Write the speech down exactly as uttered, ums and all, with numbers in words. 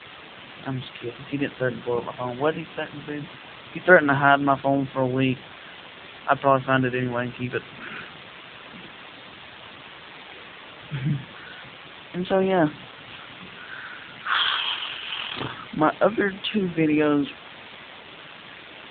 I'm just kidding. He didn't threaten to blow up my phone. What did he threaten to do? He threatened to hide my phone for a week. I'd probably find it anyway and keep it. And so, yeah. My other two videos